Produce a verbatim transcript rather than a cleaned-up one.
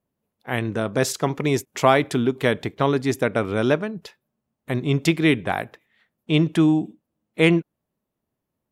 And the best companies try to look at technologies that are relevant and integrate that into end